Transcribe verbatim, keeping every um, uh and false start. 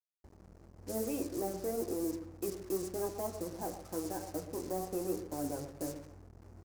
David mentioned in is in Singapore to help conduct a football clinic for youngsters